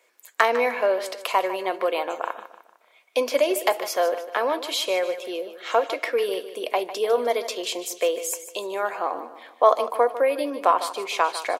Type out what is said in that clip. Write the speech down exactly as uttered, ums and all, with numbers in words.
I'm your host, Katerina Boryanova. In today's episode, I want to share with you how to create the ideal meditation space in your home while incorporating Vastu Shastra